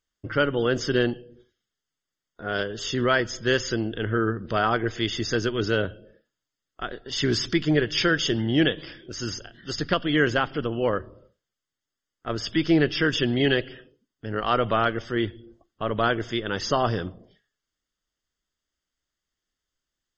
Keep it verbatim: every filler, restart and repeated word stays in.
incredible incident. Uh, she writes this in, in her biography. She says it was a, uh, she was speaking at a church in Munich. This is just a couple years after the war. I was speaking in a church in Munich in her autobiography, autobiography, and I saw him.